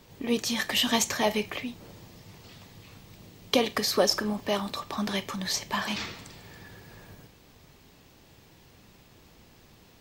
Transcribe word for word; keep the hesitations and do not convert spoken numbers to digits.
Lui dire que je resterai avec lui, quel que soit ce que mon père entreprendrait pour nous séparer.